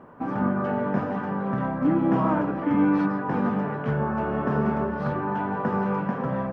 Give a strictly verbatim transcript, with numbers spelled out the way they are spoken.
You are the peace.